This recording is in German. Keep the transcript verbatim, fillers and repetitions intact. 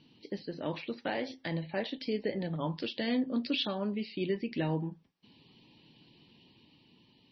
ist es aufschlussreich, eine falsche These in den Raum zu stellen und zu schauen, wie viele sie glauben.